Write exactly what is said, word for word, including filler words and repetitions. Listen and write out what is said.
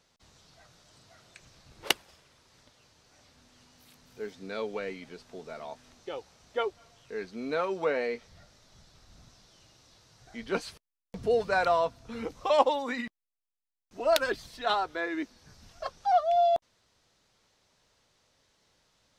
There's no way you just pulled that off. Go, go. There's no way you just pulled that off. Holy, what a shot, baby.